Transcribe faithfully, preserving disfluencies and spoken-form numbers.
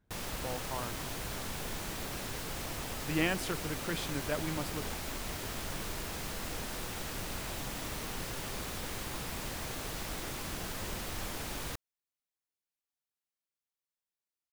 fall hard. The answer for the Christian is that we must look